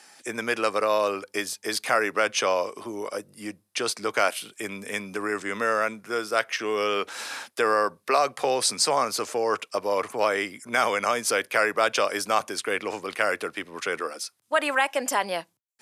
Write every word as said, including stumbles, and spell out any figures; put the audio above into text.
in the middle of it all is is Carrie Bradshaw, who uh, you just look at in, in the rearview mirror, and there's actual, there are blog posts and so on and so forth about why now in hindsight Carrie Bradshaw is not this great lovable character people portrayed her as. What do you reckon, Tanya?